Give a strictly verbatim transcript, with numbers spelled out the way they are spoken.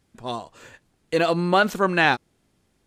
Paul, in a month from now,